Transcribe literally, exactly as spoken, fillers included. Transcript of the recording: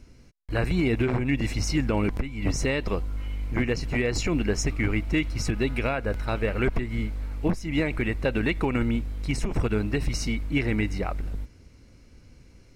La vie est devenue difficile dans le pays du cèdre, vu la situation de la sécurité qui se dégrade à travers le pays, aussi bien que l'état de l'économie qui souffre d'un déficit irrémédiable.